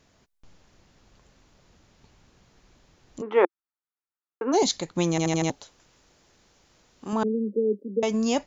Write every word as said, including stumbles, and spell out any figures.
Джой, знаешь, как меня зовут? Маленькая тебя не